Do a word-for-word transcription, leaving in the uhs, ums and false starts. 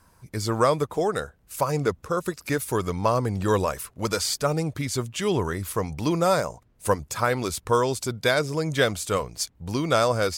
is around the corner. Find the perfect gift for the mom in your life with a stunning piece of jewelry from Blue Nile. From timeless pearls to dazzling gemstones, Blue Nile has